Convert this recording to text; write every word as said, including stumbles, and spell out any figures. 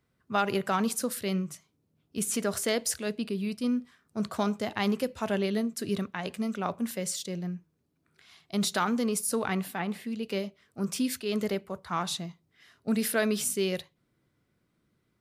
war ihr gar nicht so fremd, ist sie doch selbst gläubige Jüdin und konnte einige Parallelen zu ihrem eigenen Glauben feststellen. Entstanden ist so eine feinfühlige und tiefgehende Reportage und ich freue mich sehr,